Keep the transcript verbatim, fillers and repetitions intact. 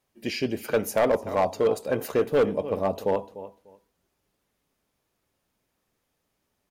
Der elliptische Differentialoperator ist ein Fredholm-Operator.